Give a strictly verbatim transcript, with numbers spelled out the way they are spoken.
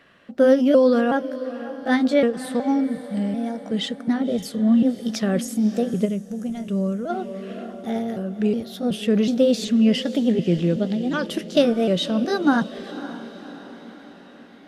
Bölge olarak bence son, eee, yaklaşık neredeyse on yıl içerisinde giderek bugüne doğru, eee, bir sosyoloji değişimi yaşadı gibi geliyor bana. Genel Türkiye'de yaşandı ama